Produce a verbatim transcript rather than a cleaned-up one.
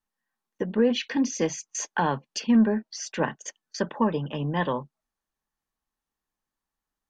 The bridge consists of timber struts supporting a metal.